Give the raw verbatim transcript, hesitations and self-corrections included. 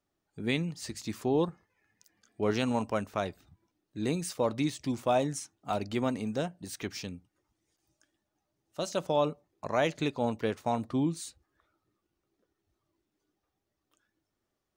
Win sixty-four version one point five. Links for these two files are given in the description. First of all, right click on Platform Tools.